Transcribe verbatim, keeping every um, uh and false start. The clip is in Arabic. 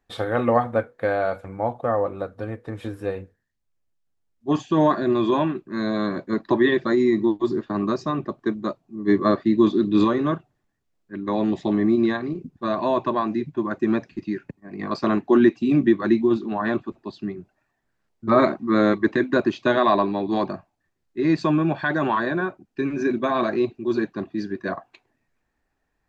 شغال لوحدك آه، في الموقع ولا الدنيا بتمشي ازاي؟ بص، هو النظام آه، الطبيعي في أي جزء في هندسة أنت بتبدأ بيبقى في جزء الديزاينر اللي هو المصممين يعني. فأه طبعا دي بتبقى تيمات كتير، يعني مثلا كل تيم بيبقى ليه جزء معين في التصميم. فبتبدأ تشتغل على الموضوع ده، إيه يصمموا حاجة معينة، تنزل بقى على إيه جزء التنفيذ بتاعك.